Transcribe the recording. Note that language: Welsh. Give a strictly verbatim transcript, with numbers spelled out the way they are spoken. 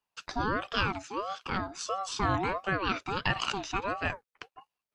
Ceir gerddi gael sy'n sôn am brofiadau erchyll ar y wefan.